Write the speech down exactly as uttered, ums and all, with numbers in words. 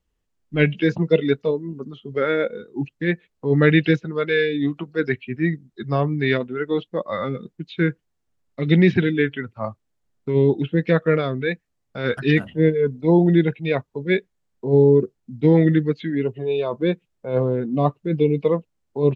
Meditation कर लेता हूँ मैं, मतलब सुबह उठ के। वो मेडिटेशन मैंने यूट्यूब पे देखी थी, नाम नहीं याद मेरे को उसका, अ, कुछ अग्नि से रिलेटेड था। तो उसमें क्या करना है हमने, अ, अच्छा। एक दो उंगली रखनी है आंखों पे, और दो उंगली बची हुई रखनी है यहाँ पे, अ, नाक पे दोनों तरफ, और